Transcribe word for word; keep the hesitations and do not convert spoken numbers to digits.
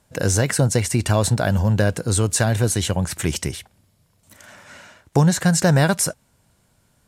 sechsundsechzigtausendeinhundert sozialversicherungspflichtig. Bundeskanzler Merz: